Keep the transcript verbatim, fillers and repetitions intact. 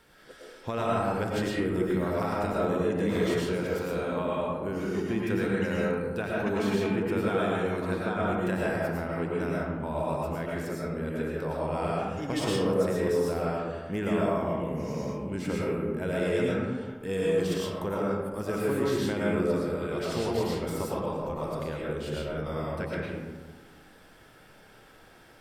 halál becsülődik a hátával idegesített a Peternek, Deadpool és Peter rájön, hogy hát bármit tehet, mert hogy nem halt meg, ez nem értett a halál. Hasonló a célhozzá Mila műsor elején, és akkor azért fel is merül az a sors, meg szabad akarat kérdés ebben a tekintetben.